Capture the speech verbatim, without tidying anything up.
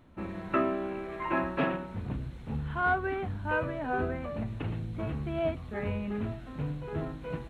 Hurry, hurry, hurry, take the A train.